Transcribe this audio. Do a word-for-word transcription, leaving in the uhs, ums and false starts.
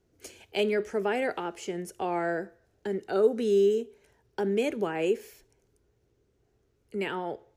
And your provider options are an O B, a midwife. Now,